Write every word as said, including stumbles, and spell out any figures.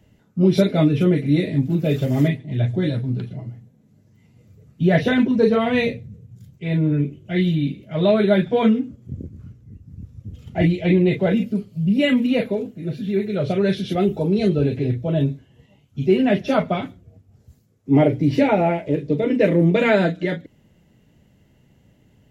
muy cerca donde yo me crié, en Punta de Chamamé, en la escuela de Punta de Chamamé. Y allá en Punta de Chamamé, en, ahí, al lado del galpón, hay, hay un eucalipto bien viejo, que no sé si ven que los árboles esos se van comiendo, los que les ponen, y tenía una chapa martillada, eh, totalmente arrumbrada, que